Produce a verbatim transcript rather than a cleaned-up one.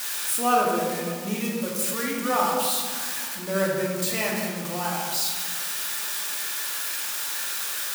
flood of it, and it needed but three drops, and there had been ten in the glass.